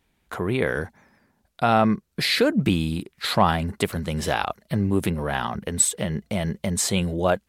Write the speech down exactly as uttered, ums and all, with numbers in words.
career um, should be trying different things out and moving around and and and and seeing what